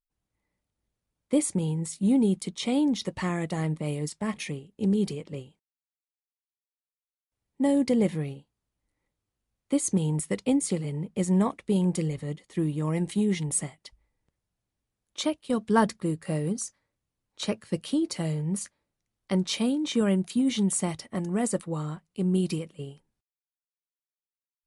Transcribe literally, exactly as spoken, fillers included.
This means you need to change the Paradigm Veo's battery immediately. No delivery. This means that insulin is not being delivered through your infusion set. Check your blood glucose, check for ketones, and change your infusion set and reservoir immediately.